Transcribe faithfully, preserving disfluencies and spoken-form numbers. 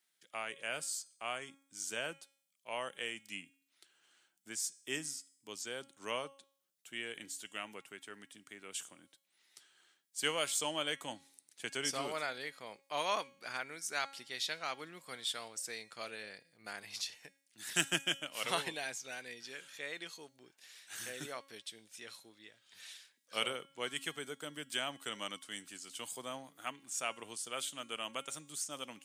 I S I Z R A D. This is با زد راد توی اینستاگرام و توییتر میتونید پیداش کنید. سیاوش سلام علیکم، چطوری؟ سلام علیکم آقا. هنوز اپلیکیشن قبول میکنی شما واسه این کار منیجر؟ آره فایننس منیجر خیلی خوب بود، خیلی اپورتونتی خوبیه. آره باید یکی پیدا کنم بیاد جمع کنه منو تو این چیزا، چون خودم هم صبر و حوصله‌اش ندارم، بعد اصلا دوست ندارم